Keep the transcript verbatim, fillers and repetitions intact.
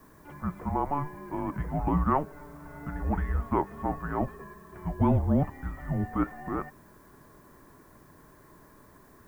Mister Llama, uh, in your loadout, and you want to use that for something else, the Well Rod is your best bet.